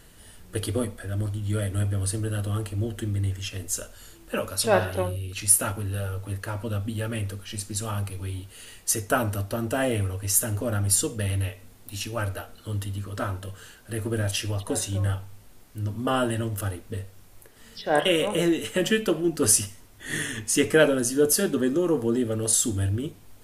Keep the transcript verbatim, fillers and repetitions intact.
perché poi per l'amor di Dio eh, noi abbiamo sempre dato anche molto in beneficenza, però casomai certo. ci sta quel, quel capo d'abbigliamento che ci speso anche quei settanta ottanta euro, che sta ancora messo bene, dici guarda, non ti dico tanto, recuperarci qualcosina certo. no, male non farebbe. Certo. E, e a un certo punto si, si è creata una situazione dove loro volevano assumermi